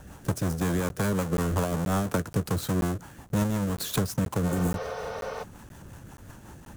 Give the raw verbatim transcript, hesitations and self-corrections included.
cez deviate, lebo je hlavná, tak toto sú není moc šťastné kombinácie.